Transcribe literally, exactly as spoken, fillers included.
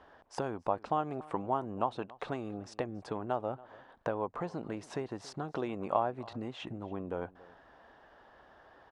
So, by climbing from one knotted, clinging stem to another, they were presently seated snugly in the ivied niche in the window.